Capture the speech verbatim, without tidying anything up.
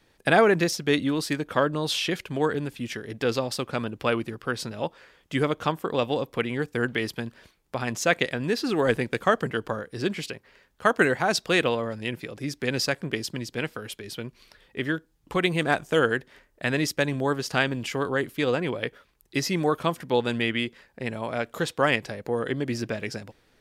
And I would anticipate you will see the Cardinals shift more in the future. It does also come into play with your personnel. Do you have a comfort level of putting your third baseman behind second? And this is where I think the Carpenter part is interesting. Carpenter has played all around the infield. He's been a second baseman. He's been a first baseman. If you're putting him at third, and then he's spending more of his time in short right field anyway, is he more comfortable than maybe, you know, a Chris Bryant type, or maybe he's a bad example?